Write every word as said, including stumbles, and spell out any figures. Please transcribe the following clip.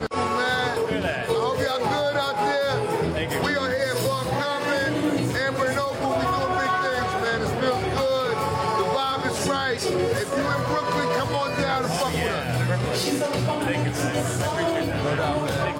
Man, I hope y'all good out there. Thank you. We are here for a comment. Amber and Opal, we doing big things, man. It feels good. The vibe is right. If you in Brooklyn, come on down and fuck yeah. with us. Thank you, man. I appreciate that. No doubt, man.